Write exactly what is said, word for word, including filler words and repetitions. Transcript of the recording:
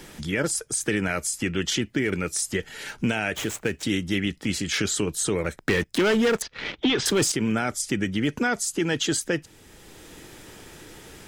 герц с тринадцати до четырнадцати на частоте девять тысяч шестьсот сорок пять килогерц и с восемнадцати до девятнадцати на частоте